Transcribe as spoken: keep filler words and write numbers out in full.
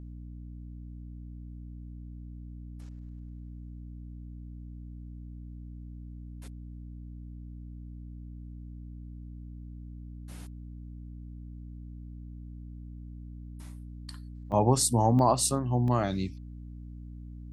ما هو بص، ما هم اصلا هم يعني